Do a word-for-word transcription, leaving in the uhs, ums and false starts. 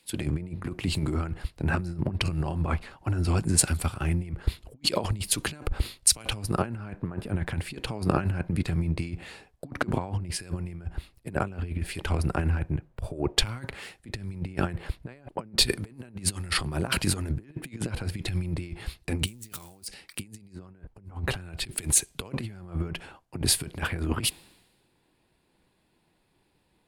zu den wenigen Glücklichen gehören, dann haben sie es im unteren Normbereich und dann sollten sie es einfach einnehmen. Ruhig auch nicht zu knapp. zweitausend Einheiten, manch einer kann viertausend Einheiten Vitamin D gut gebrauchen. Ich selber nehme in aller Regel viertausend Einheiten pro Tag Vitamin D ein. Naja, und wenn dann die Sonne schon mal lacht, die Sonne bildet, wie gesagt, das Vitamin D, dann gehen Sie raus, gehen Sie in die Sonne. Und noch ein kleiner Tipp, wenn es deutlich wärmer wird und es wird nachher so richtig